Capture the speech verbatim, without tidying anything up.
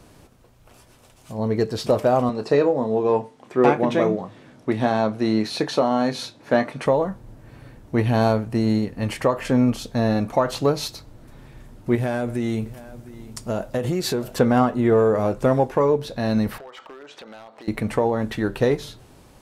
Well, let me get this stuff out on the table and we'll go through Packaging. it one by one. We have the six eyes fan controller. We have the instructions and parts list. We have the uh, adhesive to mount your uh, thermal probes and the four screws to mount the controller into your case.